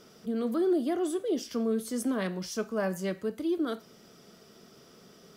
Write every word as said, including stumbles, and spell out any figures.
Новини. Я розумію, що ми усі знаємо, що Клавдія Петрівна